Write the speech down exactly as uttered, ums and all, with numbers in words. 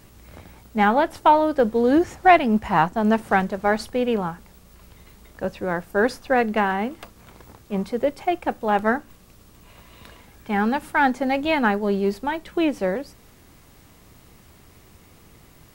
Now let's follow the blue threading path on the front of our Speedy Lock. Go through our first thread guide, into the take-up lever, down the front, and again I will use my tweezers